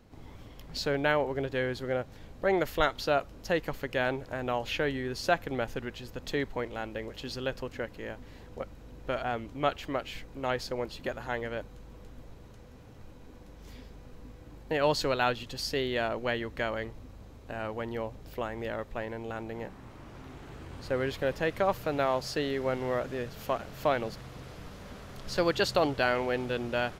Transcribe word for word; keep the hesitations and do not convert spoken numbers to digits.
So now what we're going to do is we're going to bring the flaps up, take off again, and I'll show you the second method, which is the two-point landing, which is a little trickier, but um, much, much nicer once you get the hang of it. It also allows you to see uh, where you're going uh, when you're flying the aeroplane and landing it. So we're just going to take off, and I'll see you when we're at the fi finals. So we're just on downwind, and uh,